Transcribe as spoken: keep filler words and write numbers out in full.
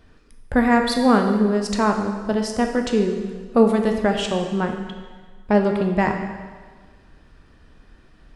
Perhaps one who has toddled but a step or two over the threshold might, by looking back,